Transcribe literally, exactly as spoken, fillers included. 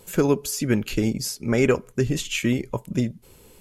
Philip Siebenkees made up the history of the